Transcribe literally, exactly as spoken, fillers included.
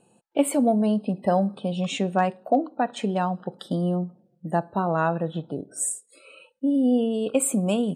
Esse é o momento, então, que a gente vai compartilhar um pouquinho da Palavra de Deus. E esse mês